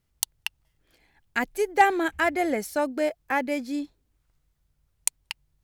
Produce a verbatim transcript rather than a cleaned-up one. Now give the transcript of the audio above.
Ati dama aɖe le sɔgbe aɖe dzi.